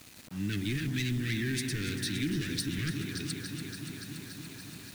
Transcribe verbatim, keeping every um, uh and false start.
No, you have many more years to, to utilize the market.